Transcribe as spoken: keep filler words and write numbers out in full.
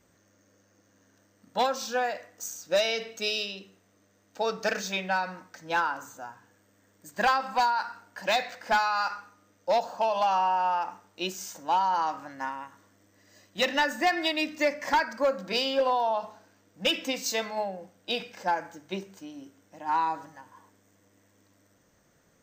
Bože sveti, podrži nam knjaza, zdrava, krepka, ohola i slavna, jer na zemlji niti kad god bilo, niti će mu ikad biti ravna.